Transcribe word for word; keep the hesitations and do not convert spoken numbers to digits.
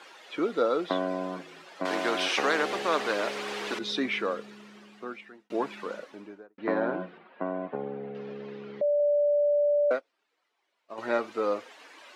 two of those, and go straight up above that to the C sharp, third string, fourth fret, and do that again. I'll have the